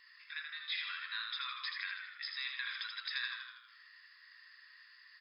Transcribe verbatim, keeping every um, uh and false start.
Peninsula in Antarctica is named after the town.